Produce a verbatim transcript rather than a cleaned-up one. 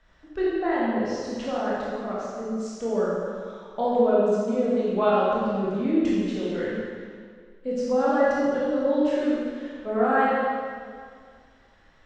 but managed to try to cross the storm, although I was nearly wild thinking of you two children. It's well I didn't know the whole truth, or I'd